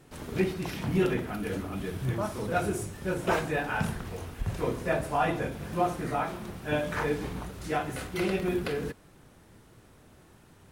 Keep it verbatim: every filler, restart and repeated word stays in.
richtig schwierig an dem, an dem Film. So, das ist, das ist ein sehr erster Punkt. So, der zweite. Du hast gesagt, äh, äh, ja, es gäbe... Äh,